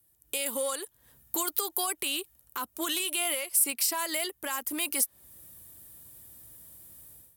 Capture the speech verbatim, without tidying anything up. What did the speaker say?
एहोल, कुर्तुकोटी आ पुलिगेरे शिक्षा लेल प्राथमिक